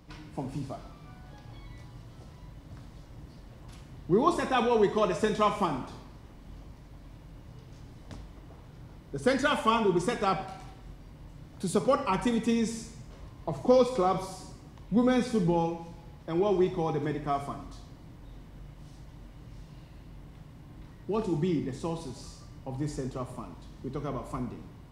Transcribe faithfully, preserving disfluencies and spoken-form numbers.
from FIFA. We will set up what we call the central fund. The central fund will be set up to support activities of coast clubs, women's football, and what we call the medical fund. What will be the sources of this central fund? We talk about funding.